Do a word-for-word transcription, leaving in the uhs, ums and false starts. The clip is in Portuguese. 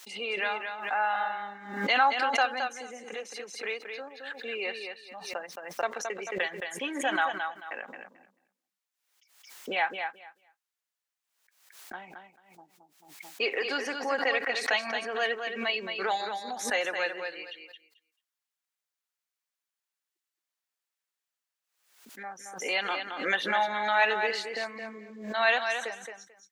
Giro. Um, eu na altura estava indecisa entre esse e o preto. Escolhi este, não sei. Só para ser diferente. Cinza não. Era, era. Yeah. Yeah. Ai, ai, ai, eu estou a dizer que o outro era castanho, mas ele era tipo meio bronze, não sei, era bué de giro. Nossa, eu não, mas não, não era deste, não era recente.